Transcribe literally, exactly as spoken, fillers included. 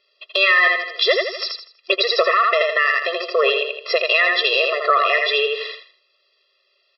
And just, it just so happened that thankfully to Angie, my girl Angie,